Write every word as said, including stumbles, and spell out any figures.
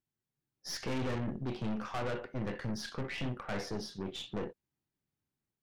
Skadden became caught up in the conscription crisis which split